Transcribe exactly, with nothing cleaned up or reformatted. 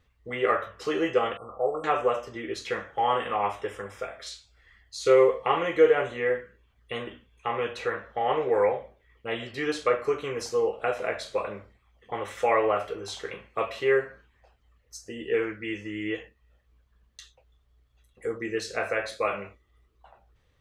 we are completely done, and all we have left to do is turn on and off different effects. So I'm going to go down here and I'm going to turn on whirl. Now you do this by clicking this little F X button on the far left of the screen. Up here, it's the it would be the it would be this F X button.